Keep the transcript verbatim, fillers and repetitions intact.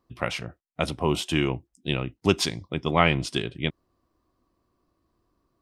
pressure as opposed to, you know, blitzing like the Lions did. You know?